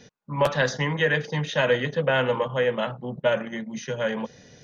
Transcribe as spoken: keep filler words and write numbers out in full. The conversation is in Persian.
ما تصمیم گرفتیم شرایط برنامه‌های محبوب بر روی گوشی‌های